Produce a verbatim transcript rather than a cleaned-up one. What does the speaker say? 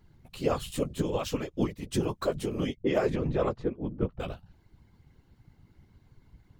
কি আশ্চর্য, আসলে ঐতিহ্য রক্ষার জন্যই এই আয়োজন জানাচ্ছেন উদ্যোক্তারা।